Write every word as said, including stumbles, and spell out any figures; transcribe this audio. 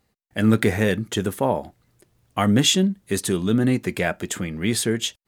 and look ahead to the fall. Our mission is to eliminate the gap between research